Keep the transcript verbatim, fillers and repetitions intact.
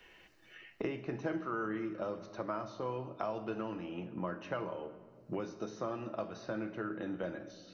A contemporary of Tommaso Albinoni, Marcello was the son of a senator in Venice.